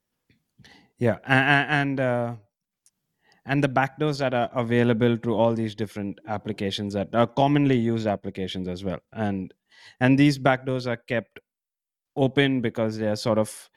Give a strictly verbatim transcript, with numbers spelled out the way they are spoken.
Yeah, a- a- and uh, and the backdoors that are available to all these different applications that are commonly used applications as well, and and these backdoors are kept open because they are sort of